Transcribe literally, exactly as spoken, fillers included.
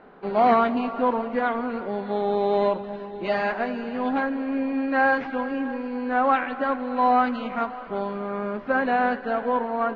الله ترجع الأمور يا أيها الناس إن وعد الله حق فلا تغرن